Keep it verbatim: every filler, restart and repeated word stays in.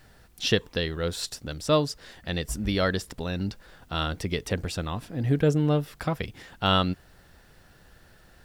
ship they roast themselves, and it's the artist blend uh, to get ten percent off. And who doesn't love coffee? Um,